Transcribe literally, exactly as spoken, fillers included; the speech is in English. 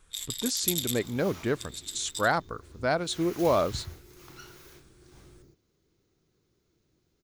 But this seemed to make no difference to Scrapper, for that is who it was.